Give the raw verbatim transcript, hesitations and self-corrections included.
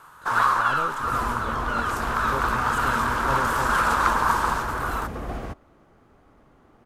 Colorado to come with us forecasting weather forecast.